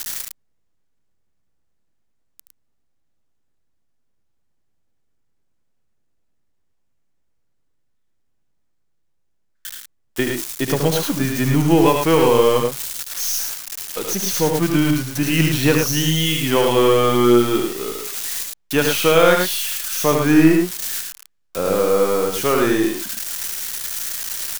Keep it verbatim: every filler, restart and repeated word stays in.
Et t'en penses quoi des, des nouveaux rappeurs euh, tu sais qui font un peu de, de drill Jersey, genre euh, Kershak, Favé, euh, tu vois les